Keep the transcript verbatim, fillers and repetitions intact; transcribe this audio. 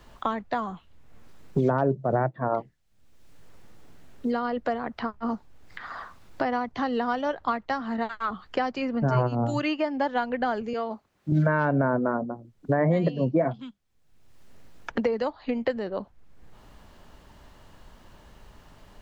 आटा, लाल पराठा, लाल पराठा, पराठा लाल और आटा हरा, क्या चीज बन जाएगी? हाँ पूरी के अंदर रंग डाल दिया हो। ना ना ना ना मैं हिंट दूं क्या? दे दो, हिंट दे दो।